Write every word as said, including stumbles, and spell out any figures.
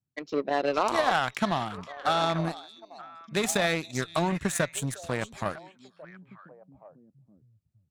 Too bad at all. Yeah, come on. Um, they say your own perceptions play a part.